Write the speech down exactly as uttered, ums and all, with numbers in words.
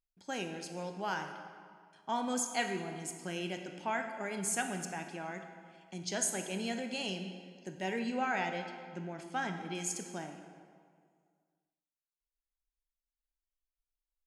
players worldwide. Almost everyone has played at the park or in someone's backyard, and just like any other game, the better you are at it, the more fun it is to play.